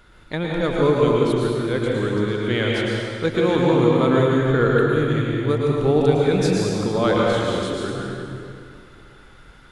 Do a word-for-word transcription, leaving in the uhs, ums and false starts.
Anna Pavlovna whispered the next words in advance, like an old woman uttering her prayer. Let the bold and insolent Goliath, she whispered.